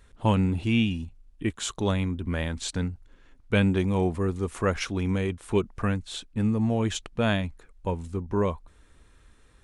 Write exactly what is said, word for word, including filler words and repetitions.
"Hun-hee!" exclaimed Manston, bending over the freshly made footprints in the moist bank of the brook.